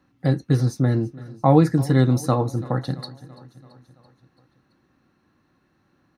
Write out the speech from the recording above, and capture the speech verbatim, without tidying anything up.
Businessmen always consider themselves important.